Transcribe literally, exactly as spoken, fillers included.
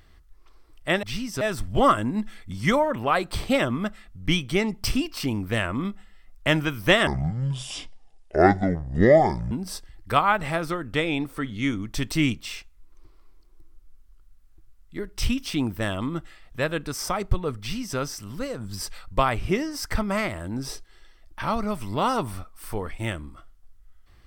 And Jesus, as one, you're like him, begin teaching them, and the thems are the ones God has ordained for you to teach. You're teaching them that a disciple of Jesus lives by his commands out of love for him.